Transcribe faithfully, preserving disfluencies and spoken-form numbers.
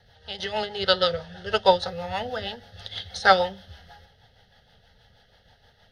and you only need a little. A little goes a long way. So